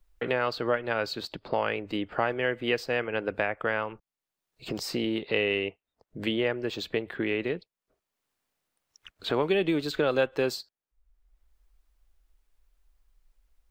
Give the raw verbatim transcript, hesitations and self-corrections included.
right now. So right now it's just deploying the primary V S M, and in the background you can see a V M that's just been created. So what I'm going to do is just going to let this